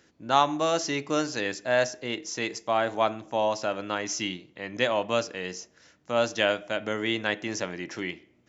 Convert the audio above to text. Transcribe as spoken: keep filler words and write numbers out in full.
number sequence is S eight six five one four seven nine C and date of birth is first February nineteen seventy three